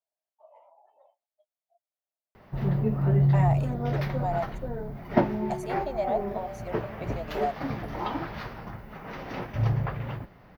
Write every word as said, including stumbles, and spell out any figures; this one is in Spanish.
Ah, entiendo tu análisis. Así en general o en cierta especialidad.